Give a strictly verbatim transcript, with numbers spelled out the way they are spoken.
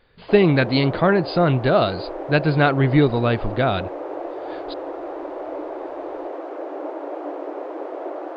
thing that the incarnate Son does, that does not reveal the life of God.